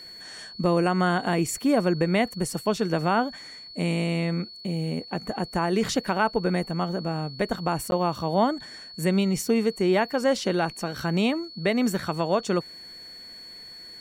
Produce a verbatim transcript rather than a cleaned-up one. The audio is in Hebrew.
בעולם העסקי, אבל באמת, בסופו של דבר, התהליך שקרה פה באמת, אמרת, בטח בעשור האחרון, זה מין ניסוי וטעייה כזה של הצרכנים, בין אם זה חברות שלא